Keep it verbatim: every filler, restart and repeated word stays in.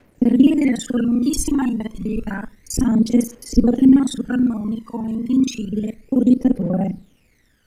Per via della sua lunghissima indattività, Sanchez si guadagnò soprannomi come invincibile o dittatore.